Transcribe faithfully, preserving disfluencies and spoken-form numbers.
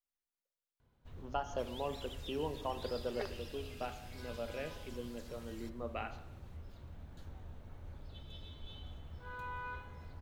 Va ser molt actiu en contra de l'estatut basc-navarrès i del nacionalisme basc.